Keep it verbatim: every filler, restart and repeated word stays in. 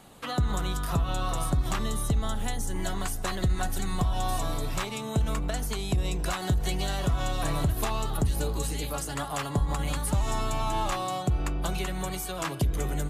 That money call, some hundreds in my hands and I'ma spend them at tomorrow. You hating with no best, you ain't got nothing at all. I'm on the fuck, I'm just a goosey if I spend all of my money on talk. I'm getting money so I'ma keep proving them.